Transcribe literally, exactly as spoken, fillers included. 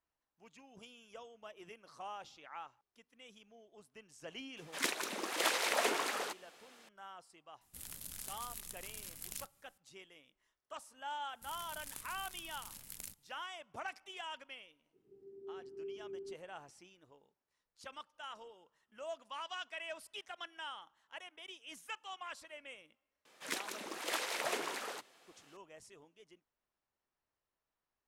वुजूही यौमइज़िन खाशिआ, कितने ही मुंह उस दिन जलील होंगे। नासिबा, काम करें, मुशक्कत झेलें। तस्ला नारन हामिया, जाएं भड़कती आग में। आज दुनिया में चेहरा हसीन हो, चमकता हो, लोग वाह वाह करे, उसकी तमन्ना, अरे मेरी इज्जत हो माशरे में। कुछ लोग ऐसे होंगे जिन